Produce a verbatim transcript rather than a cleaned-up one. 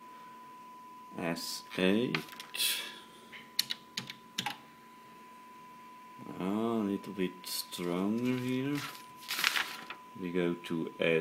S eight. A little bit stronger here. We go to